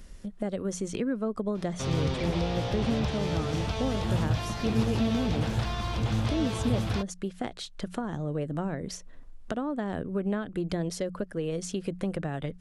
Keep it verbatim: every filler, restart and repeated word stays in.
that it was his irrevocable destiny to remain a prisoner until dawn, or perhaps even late in the morning. Timmy Smith must be fetched to file away the bars. But all that would not be done so quickly as he could think about it.